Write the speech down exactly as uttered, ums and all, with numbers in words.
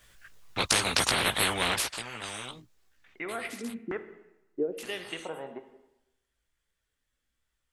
Uma pergunta, cara. Eu acho que não. Eu acho que deve ter. Eu acho que deve ter pra vender.